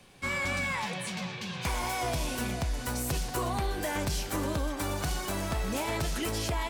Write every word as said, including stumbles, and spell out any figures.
Эй, секундочку, не выключай